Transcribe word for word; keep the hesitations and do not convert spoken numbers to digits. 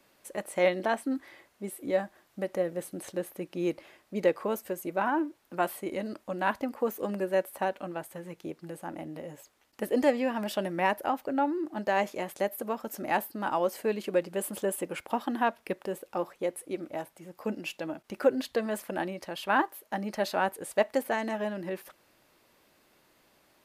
erzählen lassen, wie es ihr mit der Wissensliste geht, wie der Kurs für sie war, was sie in und nach dem Kurs umgesetzt hat und was das Ergebnis am Ende ist. Das Interview haben wir schon im März aufgenommen und da ich erst letzte Woche zum ersten Mal ausführlich über die Wissensliste gesprochen habe, gibt es auch jetzt eben erst diese Kundenstimme. Die Kundenstimme ist von Anita Schwarz. Anita Schwarz ist Webdesignerin und hilft